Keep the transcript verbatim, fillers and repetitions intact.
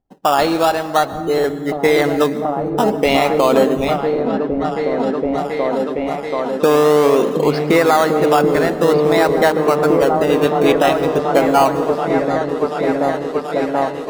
पढ़ाई के बारे में बात जैसे हम लोग पढ़ते हैं कॉलेज में, तो उसके अलावा जैसे बात करें तो उसमें आप क्या पसंद करते हैं? जैसे फ्री टाइम में कुछ करना हो